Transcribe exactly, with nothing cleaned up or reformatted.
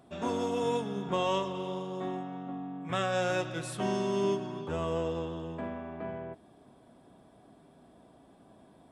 مقصودا